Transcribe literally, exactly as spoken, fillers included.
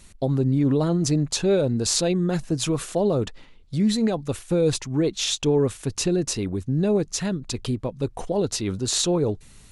On the new lands in turn, the same methods were followed, using up the first rich store of fertility with no attempt to keep up the quality of the soil.